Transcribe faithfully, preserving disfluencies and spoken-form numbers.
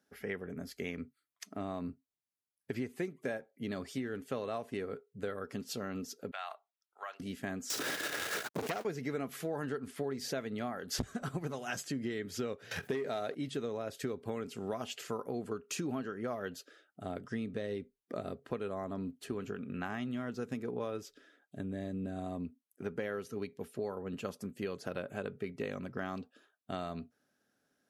favorite in this game. Um, if you think that, you know, here in Philadelphia, there are concerns about run defense, the Cowboys have given up four hundred forty-seven yards over the last two games. So they, uh, each of their last two opponents rushed for over two hundred yards. Uh, Green Bay uh, put it on them, two hundred nine yards, I think it was. And then um, the Bears the week before, when Justin Fields had a had a big day on the ground, um,